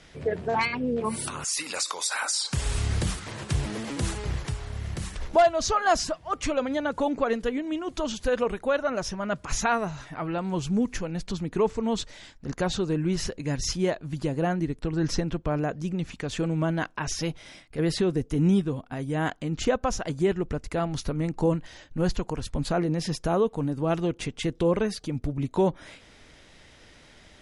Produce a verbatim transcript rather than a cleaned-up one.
Daño. Así las cosas. Bueno, son las ocho de la mañana con cuarenta y un minutos. Ustedes lo recuerdan, la semana pasada hablamos mucho en estos micrófonos del caso de Luis García Villagrán, director del Centro para la Dignificación Humana A C, que había sido detenido allá en Chiapas. Ayer lo platicábamos también con nuestro corresponsal en ese estado, con Eduardo Cheche Torres, quien publicó